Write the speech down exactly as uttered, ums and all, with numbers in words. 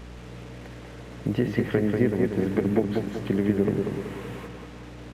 Где синхронизировать Sberbox с телевизором?